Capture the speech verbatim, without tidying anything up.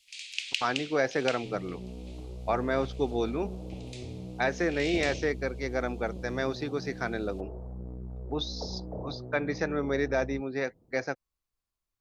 पानी को ऐसे गर्म कर लूं और मैं उसको बोलूं ऐसे नहीं ऐसे करके गर्म करते हैं, मैं उसी को सिखाने लगूं, उस उस कंडीशन में मेरी दादी मुझे कैसा